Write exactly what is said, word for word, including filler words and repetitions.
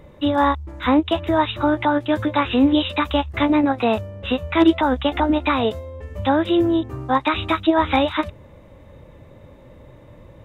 ちは、判決は司法当局が審議した結果なので、しっかりと受け止めたい。同時に、私たちは再発